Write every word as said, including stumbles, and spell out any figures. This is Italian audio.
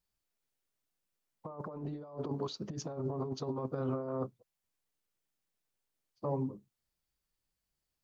Ma quanti autobus ti servono, insomma, per... insomma,